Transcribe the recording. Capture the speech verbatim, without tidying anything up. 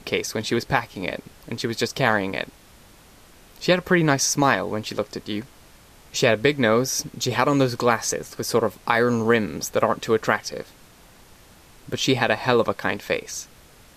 case when she was packing it, and she was just carrying it. She had a pretty nice smile when she looked at you. She had a big nose, and she had on those glasses with sort of iron rims that aren't too attractive. But she had a hell of a kind face.